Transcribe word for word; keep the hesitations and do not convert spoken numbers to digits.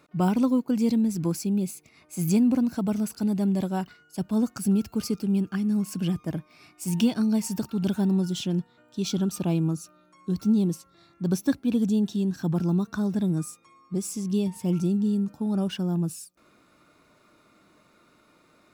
Барлық өкілдеріміз бос емес. Сізден бұрын хабарласқан адамдарға сапалы қызмет көрсетумен айналысып жатыр. Сізге ыңғайсыздық тудырғанымыз үшін кешірім сұраймыз. Өтінеміз, дыбыстық белгіден кейін хабарлама қалдырыңыз. Біз сізге сәлден кейін қоңырау шаламыз.